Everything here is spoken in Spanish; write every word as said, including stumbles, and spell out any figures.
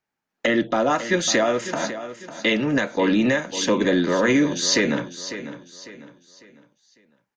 El palacio se alza en una colina sobre el río Sena.